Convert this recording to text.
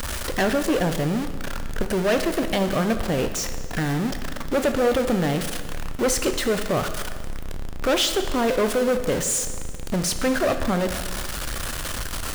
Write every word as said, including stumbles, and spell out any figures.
Out of the oven, put the white of an egg on a plate and, with the blade of the knife, whisk it to a froth. Brush the pie over with this and sprinkle upon it